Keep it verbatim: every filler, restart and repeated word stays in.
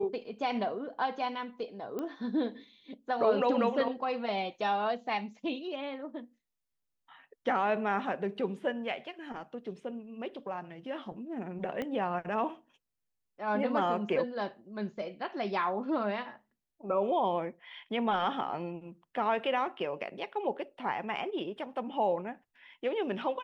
tị, cha nữ ơ cha nam tiện nữ. Xong Đúng rồi đúng trùng đúng đúng. sinh quay về, trời ơi xàm xí ghê luôn. Trời ơi, mà họ được trùng sinh vậy chắc hả tôi trùng sinh mấy chục lần rồi chứ không đợi đến giờ đâu. Ờ, nếu Nhưng mà mà trùng kiểu sinh là mình sẽ rất là giàu rồi á. đúng rồi, nhưng mà họ coi cái đó kiểu cảm giác có một cái thỏa mãn gì trong tâm hồn á, giống như mình không có